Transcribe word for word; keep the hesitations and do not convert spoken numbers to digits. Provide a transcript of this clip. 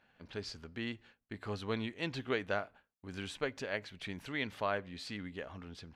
in place of the b, because when you integrate that with respect to x between three and five, you see we get one hundred seventy-two.